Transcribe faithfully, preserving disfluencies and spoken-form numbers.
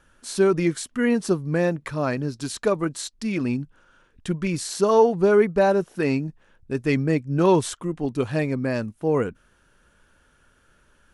So the experience of mankind has discovered stealing to be so very bad a thing that they make no scruple to hang a man for it.